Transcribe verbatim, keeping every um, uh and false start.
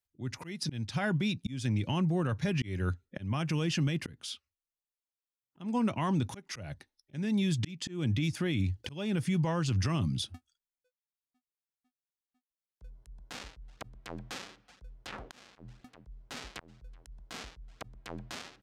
which creates an entire beat using the onboard arpeggiator and modulation matrix. I'm going to arm the quick track and then use D two and D three to lay in a few bars of drums.